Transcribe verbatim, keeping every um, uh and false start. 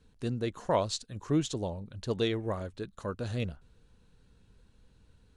Then they crossed and cruised along until they arrived at Cartagena.